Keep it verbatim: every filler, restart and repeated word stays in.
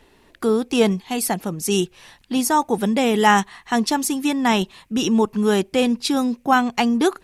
cứ tiền hay sản phẩm gì. Lý do của vấn đề là hàng trăm sinh viên này bị một người tên Trương Quang Anh Đức